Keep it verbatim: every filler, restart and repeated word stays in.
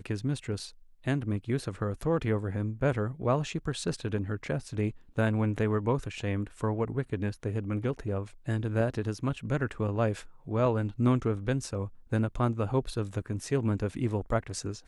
his mistress, and make use of her authority over him better while she persisted in her chastity than when they were both ashamed for what wickedness they had been guilty of, and that it is much better to a life, well and known to have been so, than upon the hopes of the concealment of evil practices.